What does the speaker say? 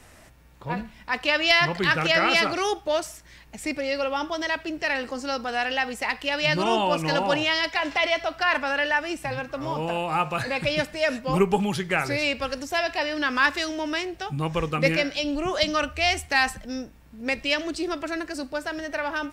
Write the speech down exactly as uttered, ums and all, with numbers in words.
¿Cómo? Aquí había, no, aquí había grupos, sí, pero yo digo, lo van a poner a pintar en el consulado para darle la visa. Aquí había no, grupos no. que lo ponían a cantar y a tocar para darle la visa a Alberto Mota. Oh, ah, pa... En aquellos tiempos. Grupos musicales. Sí, porque tú sabes que había una mafia en un momento. No, pero también. De que en, en, en orquestas metían muchísimas personas que supuestamente trabajaban